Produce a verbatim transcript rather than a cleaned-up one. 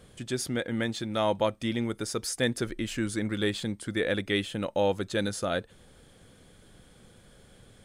You just mentioned now about dealing with the substantive issues in relation to the allegation of a genocide.